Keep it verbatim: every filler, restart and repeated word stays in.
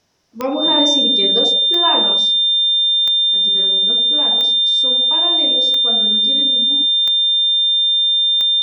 Vamos a decir que dos planos, aquí tenemos dos planos, son paralelos cuando no tienen ningún